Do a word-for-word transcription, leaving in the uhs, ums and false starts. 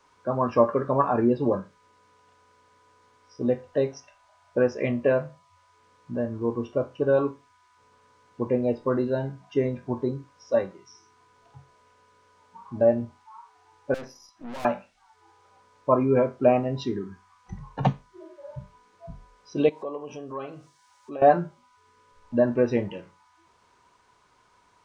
command, shortcut command R E S one. Select text, press enter, then go to structural, footing as per design, change footing sizes, then press Y for you have plan and schedule. Select color motion drawing, plan, then press enter.